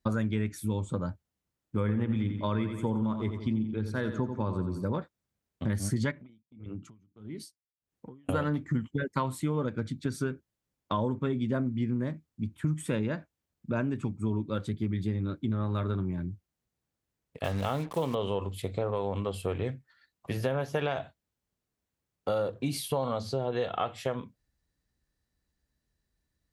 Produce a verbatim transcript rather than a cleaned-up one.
Bazen gereksiz olsa da. Böyle ne bileyim arayıp sorma, etkinlik vesaire çok fazla bizde var. Hı Yani hı. sıcak bir iklimin çocuklarıyız. O yüzden Evet. hani kültürel tavsiye olarak açıkçası Avrupa'ya giden birine, bir Türkse eğer ben de çok zorluklar çekebileceğine inan- inananlardanım yani. Yani hangi konuda zorluk çeker bak onu da söyleyeyim. Bizde mesela e, iş sonrası hadi akşam